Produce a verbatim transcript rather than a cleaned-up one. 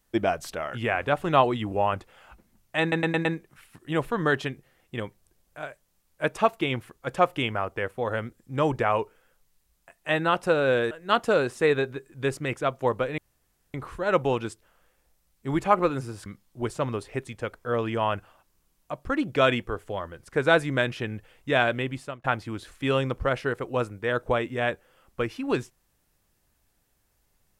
bad start. Yeah, definitely not what you want. And and and, and you know, for Merchant, you know, uh, a tough game, a tough game out there for him, no doubt. And not to not to say that th- this makes up for it, but an incredible just. We talked about this with some of those hits he took early on. A pretty gutty performance, because as you mentioned, yeah, maybe sometimes he was feeling the pressure if it wasn't there quite yet, but he was